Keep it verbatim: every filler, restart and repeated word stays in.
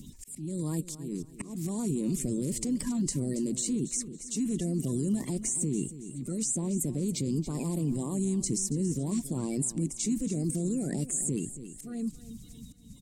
Feel like you. Add volume for lift and contour in the cheeks with Juvederm Voluma X C. Reverse signs of aging by adding volume to smooth laugh lines with Juvederm Volure X C. For